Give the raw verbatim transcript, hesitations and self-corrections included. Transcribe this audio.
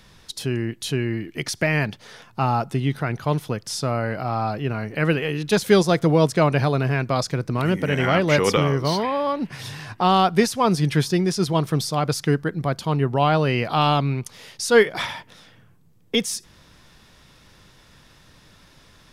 to to expand uh, the Ukraine conflict. So, uh, you know, everything, it just feels like the world's going to hell in a handbasket at the moment. Yeah, but anyway, I'm let's sure move does. on. Uh, this one's interesting. This is one from Cyberscoop, written by Tonya Riley. Um, so it's...